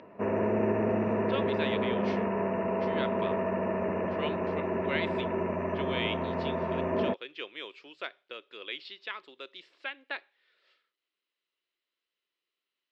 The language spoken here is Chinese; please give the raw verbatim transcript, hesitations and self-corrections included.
这场比赛也很有趣，居然把 Chrome Gracie 这位已经很久很久没有出赛的葛雷西家族的第三代